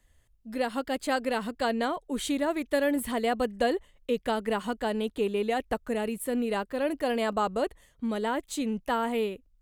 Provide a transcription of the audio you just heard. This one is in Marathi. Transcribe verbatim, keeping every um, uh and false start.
ग्राहकाच्या ग्राहकांना उशिरा वितरण झाल्याबद्दल एका ग्राहकाने केलेल्या तक्रारीचं निराकरण करण्याबाबत मला चिंता आहे.